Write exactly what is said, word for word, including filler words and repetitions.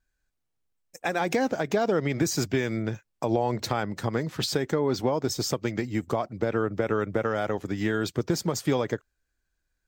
And I gather, I gather, I mean, this has been a long time coming for Seiko as well. This is something that you've gotten better and better and better at over the years, but this must feel like a